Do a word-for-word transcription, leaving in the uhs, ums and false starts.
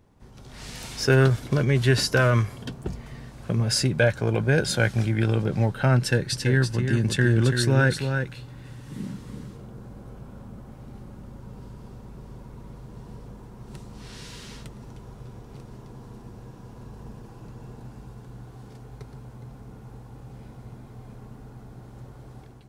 So let me just um, put my seat back a little bit so I can give you a little bit more context here of what the interior looks like.